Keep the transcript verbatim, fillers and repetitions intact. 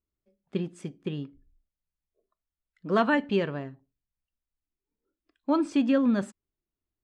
тридцать три. Глава первая. Он сидел на